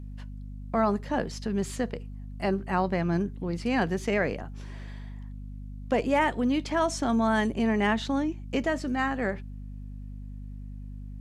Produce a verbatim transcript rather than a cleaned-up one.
are on the coast of Mississippi and Alabama and Louisiana, this area. But yet, when you tell someone internationally, it doesn't matter